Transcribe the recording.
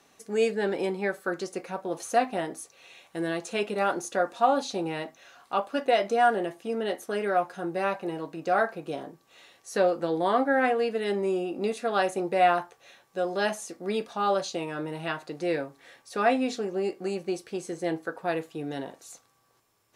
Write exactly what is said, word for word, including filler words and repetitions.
leave them in here for just a couple of seconds, and then I take it out and start polishing it, I'll put that down, and a few minutes later I'll come back and it'll be dark again. So the longer I leave it in the neutralizing bath, the less repolishing I'm going to have to do. So I usually leave these pieces in for quite a few minutes.